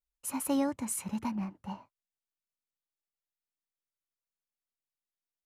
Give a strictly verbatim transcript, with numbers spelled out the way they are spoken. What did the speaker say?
させようとするだなんて。